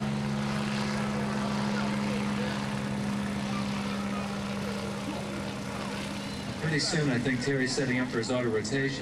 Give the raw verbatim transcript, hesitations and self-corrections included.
Pretty soon, I think Terry's setting up for his auto rotation.